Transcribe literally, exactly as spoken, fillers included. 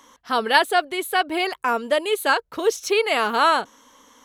हमरा सभ दिससँ भेल आमदनीसँ खुश छी ने अहाँ?